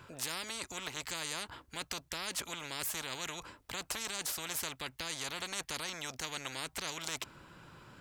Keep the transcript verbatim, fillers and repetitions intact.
ಜಾಮಿ ಉಲ್ ಹಿಕಾಯ ಮತ್ತು ತಾಜ್ ಉಲ್ ಮಾಸಿರ್ ಅವರು ಪೃಥ್ವಿರಾಜ್ ಸೋಲಿಸಲ್ಪಟ್ಟ ಎರಡನೇ ತರೈನ್ ಯುದ್ಧವನ್ನು ಮಾತ್ರ ಉಲ್ಲೇಖ